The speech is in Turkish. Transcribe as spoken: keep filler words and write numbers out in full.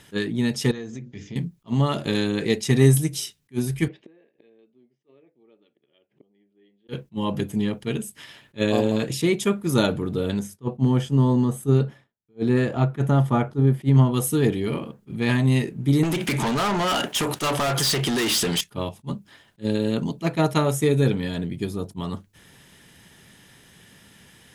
E, yine çerezlik bir film. Ama e, ya çerezlik gözüküp de e, duygusal olarak vurabilir. Artık onu izleyince muhabbetini yaparız. Tamam. E, şey çok güzel burada. Hani stop motion olması böyle hakikaten farklı bir film havası veriyor. Ve hani bilindik bir konu ama çok daha farklı şekilde işlemiş Kaufman. E, mutlaka tavsiye ederim yani bir göz atmanı.